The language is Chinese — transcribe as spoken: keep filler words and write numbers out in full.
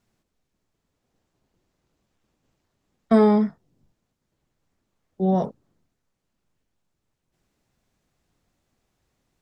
嗯，我